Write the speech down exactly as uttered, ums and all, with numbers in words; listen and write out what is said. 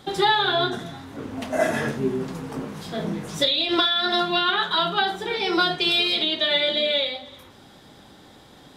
श्रीमान वा अब श्रीमती हृदयले